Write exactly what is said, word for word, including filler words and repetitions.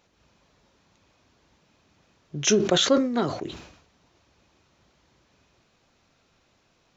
джой пошла нахуй